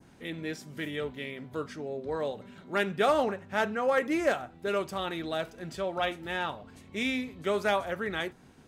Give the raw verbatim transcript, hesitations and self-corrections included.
in this video game virtual world. Rendon had no idea that Otani left until right now. He goes out every night